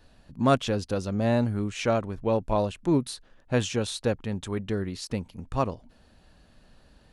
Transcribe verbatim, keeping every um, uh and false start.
much as does a man who, shod with well-polished boots, has just stepped into a dirty, stinking puddle.